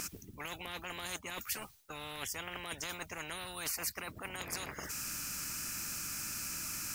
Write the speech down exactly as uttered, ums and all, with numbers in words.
બ્લોગમાં આગળ માહિતી આપશું તો ચેનલમાં જે મિત્રો નવા હોય સબસ્ક્રાઇબ કરી નાખજો